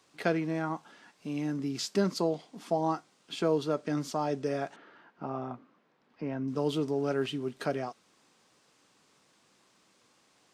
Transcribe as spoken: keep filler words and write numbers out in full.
cutting out, and the stencil font shows up inside that, uh, and those are the letters you would cut out.